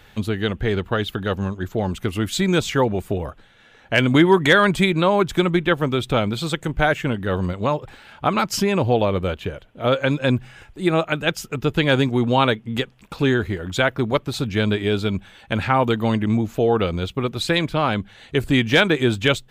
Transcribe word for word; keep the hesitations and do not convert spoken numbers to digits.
They're going to pay the price for government reforms, because we've seen this show before. And we were guaranteed, no, it's going to be different this time. This is a compassionate government. Well, I'm not seeing a whole lot of that yet. Uh, and, and, you know, that's the thing I think we want to get clear here, exactly what this agenda is and, and how they're going to move forward on this. But at the same time, if the agenda is just